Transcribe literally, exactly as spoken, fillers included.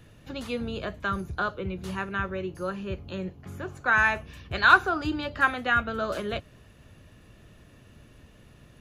Definitely give me a thumbs up, and if you haven't already, go ahead and subscribe, and also leave me a comment down below and let